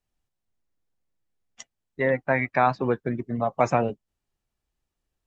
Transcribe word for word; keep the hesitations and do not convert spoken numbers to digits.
ये लगता है कि काश वो बचपन के दिन वापस आ जाते।